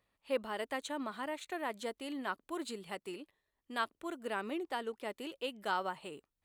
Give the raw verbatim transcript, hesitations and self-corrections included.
हे भारताच्या महाराष्ट्र राज्यातील नागपूर जिल्ह्यातील नागपूर ग्रामीण तालुक्यातील एक गाव आहे.